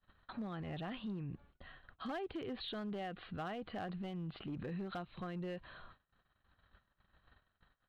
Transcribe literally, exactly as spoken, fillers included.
Rahim. Heute ist schon der zweite Advent, liebe Hörerfreunde.